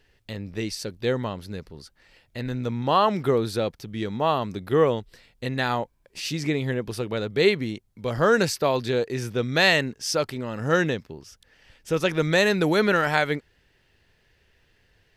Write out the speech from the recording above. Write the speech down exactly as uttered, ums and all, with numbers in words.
and they suck their mom's nipples. And then the mom grows up to be a mom, the girl, and now she's getting her nipples sucked by the baby, but her nostalgia is the men sucking on her nipples. So it's like the men and the women are having